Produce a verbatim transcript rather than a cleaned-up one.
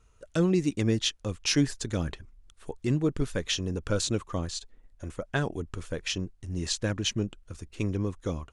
only the image of truth to guide him, for inward perfection in the person of Christ, and for outward perfection in the establishment of the kingdom of God.